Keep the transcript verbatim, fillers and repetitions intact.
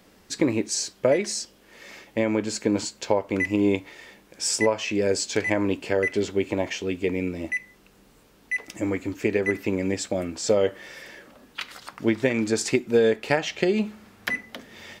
Just going to hit space, and we're just going to type in here slushy as to how many characters we can actually get in there, and we can fit everything in this one. So we then just hit the cache key,